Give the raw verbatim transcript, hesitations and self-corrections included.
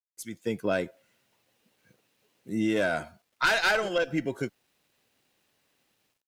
makes me think like, yeah, I, I don't let people cook.